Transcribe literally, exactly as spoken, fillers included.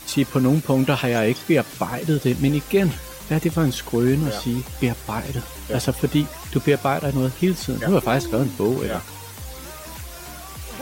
sige på nogle punkter har jeg ikke bearbejdet det, men igen, hvad er det for en skrøne at ja. sige bearbejdet? Ja. Altså fordi du bearbejder noget hele tiden. Ja. Nu har jeg faktisk skrevet en bog, eller?